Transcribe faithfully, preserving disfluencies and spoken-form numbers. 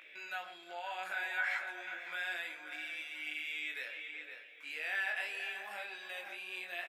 إن الله يحكم ما يريد. يا أيها الذين